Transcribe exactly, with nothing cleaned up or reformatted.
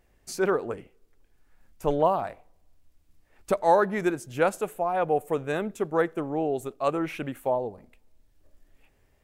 considerately, to lie, to argue that it's justifiable for them to break the rules that others should be following.